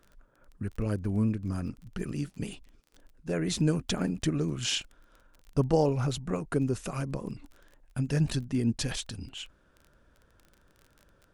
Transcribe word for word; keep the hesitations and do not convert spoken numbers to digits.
replied the wounded man. "Believe me, there is no time to lose. The ball has broken the thigh bone and entered the intestines."